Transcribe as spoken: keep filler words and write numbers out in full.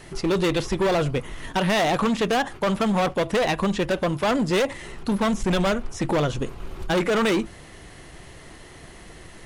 ছিল যে এটার সিকুয়েল আসবে, আর হ্যাঁ এখন সেটা কনফার্ম হওয়ার পথে, এখন সেটা কনফার্ম যে তুফান সিনেমার সিকুয়েল আসবে। আর এই কারণেই